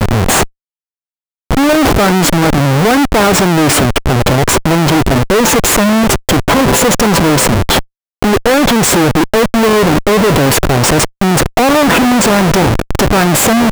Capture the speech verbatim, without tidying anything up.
Fuel funds more than one thousand research projects ranging from basic science to health systems research. The urgency of the opioid and overdose crisis means all hands on deck to find some